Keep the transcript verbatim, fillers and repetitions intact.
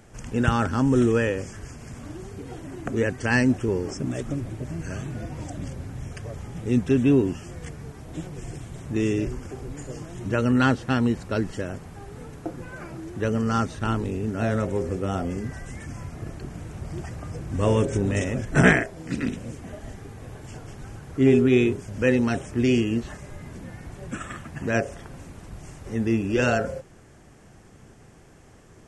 In our humble way, we are trying to uh, introduce the Jagannath Swami's culture, Jagannath Swami, Nayana Potagami, Bhavatu me. He will be very much pleased that in the year